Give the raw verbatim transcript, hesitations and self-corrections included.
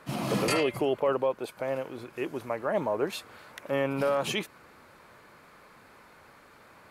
But the really cool part about this pan, it was it was my grandmother's, and uh, she